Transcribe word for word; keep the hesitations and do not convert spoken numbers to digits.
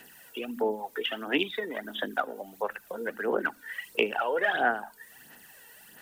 tiempo que ya nos dicen, ya nos sentamos como corresponde, pero bueno, eh, ahora